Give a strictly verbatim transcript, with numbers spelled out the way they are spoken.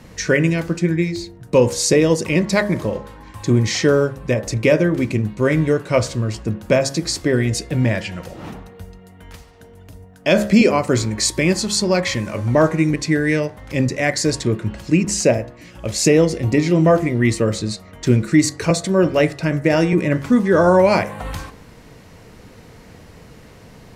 training opportunities, both sales and technical, to ensure that together we can bring your customers the best experience imaginable. F P offers an expansive selection of marketing material and access to a complete set of sales and digital marketing resources to increase customer lifetime value and improve your R O I.